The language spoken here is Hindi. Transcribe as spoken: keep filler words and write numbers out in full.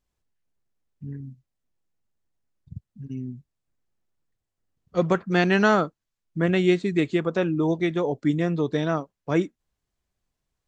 हम्म। हम्म। अब बट मैंने ना मैंने ये चीज देखी है, पता है लोगों के जो ओपिनियंस होते हैं ना भाई,